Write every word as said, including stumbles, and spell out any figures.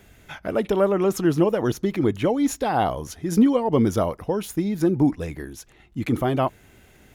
I'd like to let our listeners know that we're speaking with Joey Styles. His new album is out, Horse Thieves and Bootleggers. You can find out